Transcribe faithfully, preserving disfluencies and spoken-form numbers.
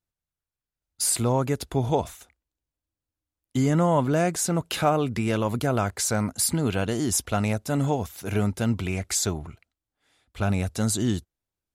Slaget på Hoth. I en avlägsen och kall del av galaxen snurrade isplaneten Hoth runt en blek sol. Planetens yta